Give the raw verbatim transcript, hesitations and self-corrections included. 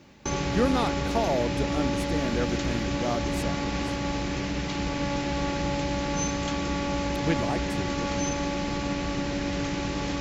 You're not called to understand everything that God decides. We'd like to.